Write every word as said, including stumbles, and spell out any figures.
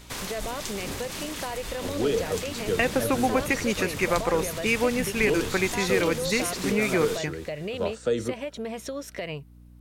Это сугубо технический вопрос, и его не следует политизировать здесь, в Нью-Йорке.